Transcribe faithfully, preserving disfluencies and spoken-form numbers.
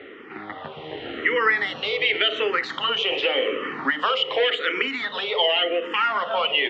You are in a Navy vessel exclusion zone. Reverse course immediately or I will fire upon you.